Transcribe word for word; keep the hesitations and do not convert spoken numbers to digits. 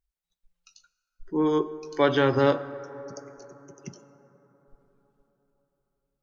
Bu bacağı da